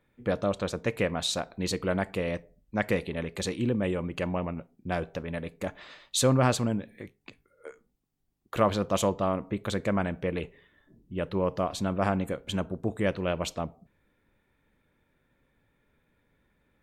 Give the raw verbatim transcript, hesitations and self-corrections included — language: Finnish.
taustalla tekemässä, niin se kyllä näkee, näkeekin, eli se ilme ei ole mikään maailman näyttävin, eli se on vähän semmoinen graafiselta tasoltaan pikkasen kämäinen peli, ja tuota, siinä vähän niin kuin, siinä pukia tulee vastaan